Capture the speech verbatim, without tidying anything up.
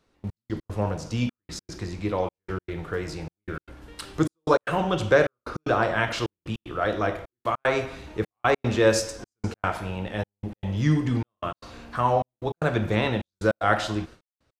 your performance decreases because you get all dirty and crazy and weird. But so, like, how much better could I actually be, right? Like, if I if I ingest some caffeine and, and you do not, how what kind of advantage does that actually